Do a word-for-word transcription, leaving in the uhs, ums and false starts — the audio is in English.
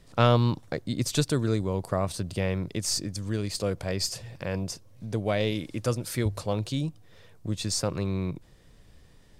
Um, it's just a really well-crafted game. It's it's really slow-paced, and the way it doesn't feel clunky, which is something